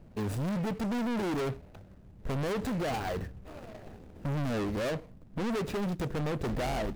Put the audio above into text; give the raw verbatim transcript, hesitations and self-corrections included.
If you get to be the leader, promote to guide. There you go. Maybe they changed it to promote to guide.